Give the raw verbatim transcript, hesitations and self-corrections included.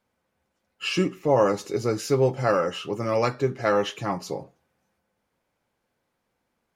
Chute Forest is a civil parish with an elected parish council.